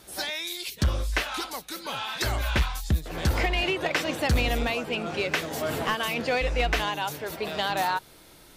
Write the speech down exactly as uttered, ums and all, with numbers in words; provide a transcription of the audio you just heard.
Say, come on, come on, yo. Cronides actually sent me an amazing gift, and I enjoyed it the other night after a big night out.